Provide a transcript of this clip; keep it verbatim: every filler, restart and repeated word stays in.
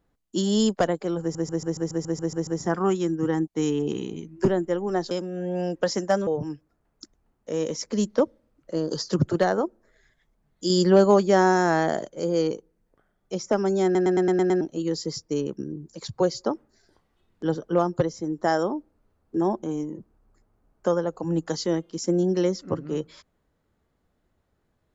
y para que los des des des des des des des des desarrollen durante, durante algunas, eh, presentando eh, escrito, eh, estructurado, y luego ya eh, esta mañana ellos este, expuesto, los, lo han presentado, ¿no? Eh, toda la comunicación aquí es en inglés porque... Uh-huh.